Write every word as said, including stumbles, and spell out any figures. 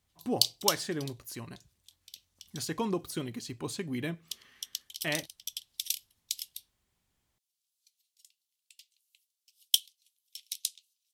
può, può essere un'opzione. La seconda opzione che si può seguire è